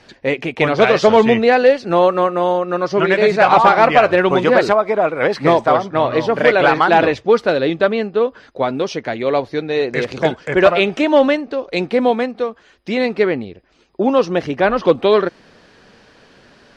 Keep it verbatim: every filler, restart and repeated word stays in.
Eh, que que nosotros eso, somos sí. mundiales, no no no no nos obliguéis no a pagar mundial. Para tener un pues mundial. Yo pensaba que era al revés. Que no, estaban, pues, no, no, eso fue la, la respuesta del ayuntamiento cuando se cayó la opción de, de Gijón. Que, Pero para... ¿en qué momento, en qué momento tienen que venir unos mexicanos con todo el